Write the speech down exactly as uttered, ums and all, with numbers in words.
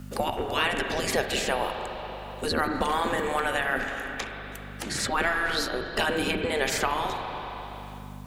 Well, why did the police have to show up? Was there a bomb in one of their sweaters, a gun hidden in a shawl?